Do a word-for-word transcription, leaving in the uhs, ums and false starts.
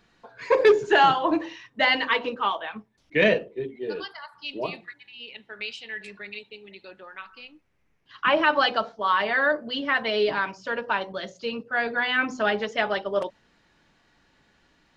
So then I can call them. Good, good, good. Someone's asking, what? Do you bring any information or do you bring anything when you go door knocking? I have like a flyer. We have a um, certified listing program. So I just have like a little